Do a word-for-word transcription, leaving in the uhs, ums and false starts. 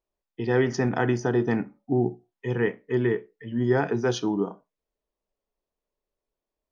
Erabiltzen ari zareten U R L helbidea ez da segurua.